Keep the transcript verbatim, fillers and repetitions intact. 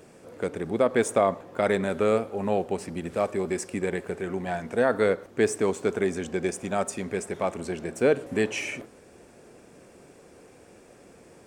către Budapesta, care ne dă o nouă posibilitate, o deschidere către lumea întreagă, peste o sută treizeci de destinații în peste patruzeci de țări. Deci